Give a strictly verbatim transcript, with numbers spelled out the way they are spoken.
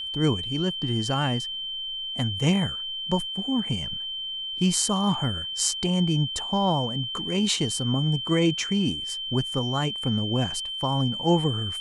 Through it he lifted his eyes, and there, before him, he saw her standing tall and gracious among the gray trees, with the light from the west falling over her